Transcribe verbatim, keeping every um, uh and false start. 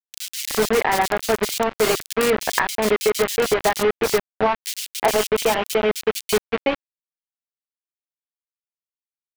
à la reproduction sélective afin de développer des variétés de pois avec des caractéristiques spécifiques.